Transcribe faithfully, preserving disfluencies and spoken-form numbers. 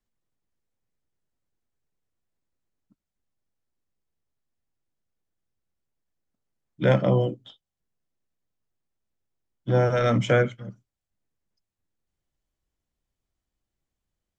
لا أول. لا لا لا، مش عارف لا.